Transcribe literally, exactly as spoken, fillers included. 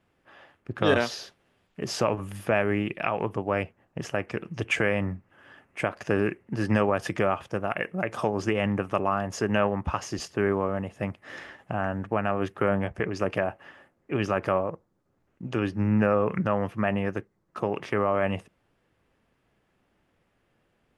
because it's sort of very out of the way. It's like the train track that there's nowhere to go after that. It like holds the end of the line, so no one passes through or anything. And when I was growing up, it was like a, it was like a, there was no no one from any other culture or anything